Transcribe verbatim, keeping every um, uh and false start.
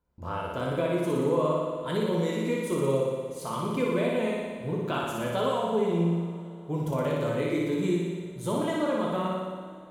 भारतांत गाडी चलोवप आनी अमेरिकेंत चलोवप सामकें वेगळें म्हूण कांचवेतालों हांव पयलीं. पूण थोडे धडे घेतकीर जमलें मरे म्हाका.